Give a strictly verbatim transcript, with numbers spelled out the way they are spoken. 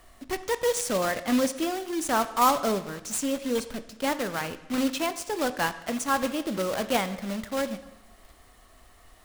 He picked up his sword and was feeling himself all over to see if he was put together right when he chanced to look up and saw the Gigaboo again coming toward him.